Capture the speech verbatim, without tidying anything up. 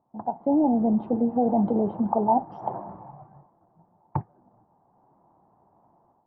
puffing, and eventually her ventilation collapsed.